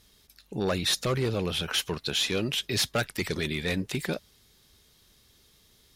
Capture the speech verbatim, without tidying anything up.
La història de les exportacions és pràcticament idèntica